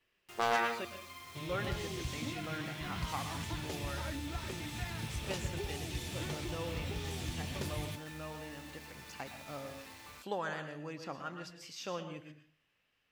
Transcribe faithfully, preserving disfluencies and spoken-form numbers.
So you learn at different things. You learn how copper's more expensive than if you put linoleum, different type of low linoleum, different type of floor. And I know what you're talking about. I'm just showing you